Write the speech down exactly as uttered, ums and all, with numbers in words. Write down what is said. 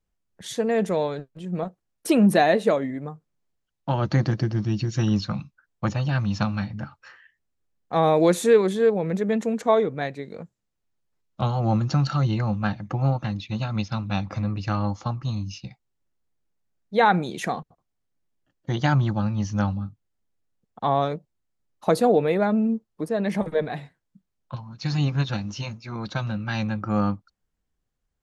是那种就什么劲仔小鱼吗？哦，对对对对对，就这一种，我在亚米上买的。啊、我是我是我们这边中超有卖这个。哦，我们中超也有卖，不过我感觉亚米上买可能比较方便一些。亚米上对，亚米网你知道吗？啊、好像我们一般不在那上面买。哦，就是一个软件，就专门卖那个